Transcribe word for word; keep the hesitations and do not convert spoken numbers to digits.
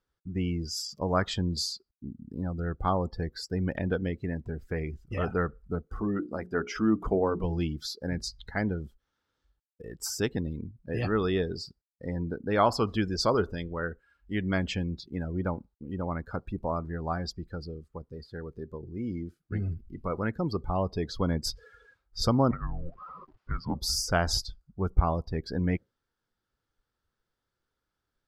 these elections, you know, their politics, they end up making it their faith, yeah. or their their pru- like their true core beliefs, and it's kind of it's sickening. It yeah. really is. And they also do this other thing where you'd mentioned, you know, we don't you don't want to cut people out of your lives because of what they say or what they believe. Mm-hmm. But when it comes to politics, when it's someone who is obsessed with politics and make